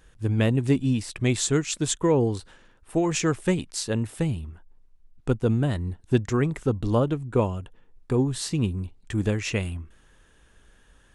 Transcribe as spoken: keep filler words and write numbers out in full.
The men of the East may search the scrolls for sure fates and fame, but the men that drink the blood of God go singing to their shame.